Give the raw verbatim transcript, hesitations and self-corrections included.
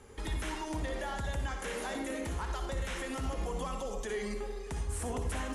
Full time